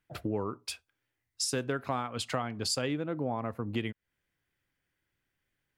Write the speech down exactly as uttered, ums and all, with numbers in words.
worked said their client was trying to save an iguana from getting